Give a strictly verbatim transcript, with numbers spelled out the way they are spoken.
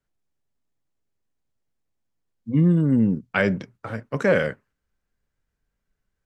Mm, I, I okay.